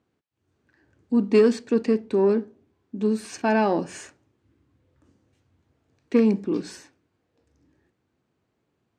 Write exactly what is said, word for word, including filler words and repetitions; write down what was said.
o Deus protetor dos faraós. Templos.